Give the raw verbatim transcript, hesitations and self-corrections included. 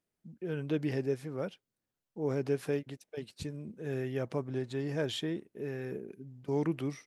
önünde bir hedefi var. O hedefe gitmek için e, yapabileceği her şey e, doğrudur,